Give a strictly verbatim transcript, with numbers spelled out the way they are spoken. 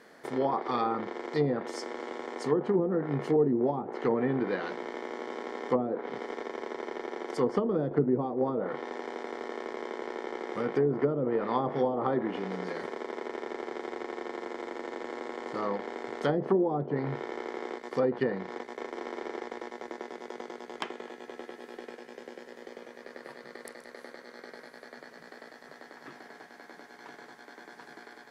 watt, um, amps. So we're two hundred forty watts going into that. But, so some of that could be hot water. But there's got to be an awful lot of hydrogen in there. So, thanks for watching. Clay King.